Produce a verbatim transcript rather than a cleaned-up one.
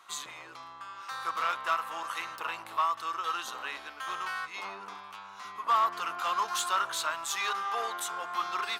Ziel, gebruik daarvoor geen drinkwater, er is regen genoeg hier. Water kan ook sterk zijn, zie een boot op een rivier.